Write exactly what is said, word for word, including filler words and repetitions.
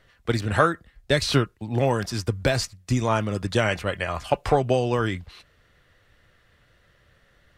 but he's been hurt. Dexter Lawrence is the best D lineman of the Giants right now. Pro Bowler. He